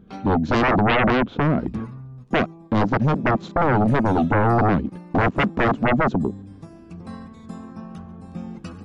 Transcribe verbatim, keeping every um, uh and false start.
He examined the road outside, but as it had been snowing heavily during the night, no footprints were visible.